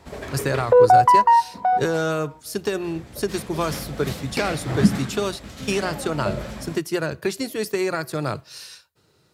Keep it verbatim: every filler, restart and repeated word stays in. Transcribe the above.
Asta era acuzația. Suntem, sunteți cumva superficiali, supersticioși, irațional. Sunteți ira... Creștinismul este irațional.